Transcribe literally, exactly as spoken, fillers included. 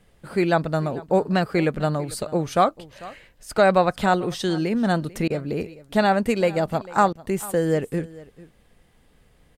skyller på denna, o- men skyller på denna os- orsak. Ska jag bara vara kall och kylig men ändå trevlig. Kan även tillägga att han alltid säger hur